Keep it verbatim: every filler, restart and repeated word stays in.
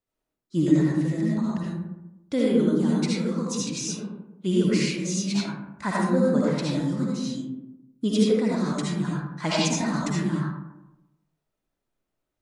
引得他纷纷矛盾。对于龙阳这位后继之秀，李有十分欣赏。他曾问过他这样一个问题：你觉得干得好重要，还是嫁得好重要？